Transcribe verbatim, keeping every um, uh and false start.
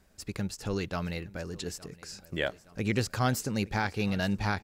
becomes totally dominated by logistics. Yeah. Like you're just constantly packing and unpacking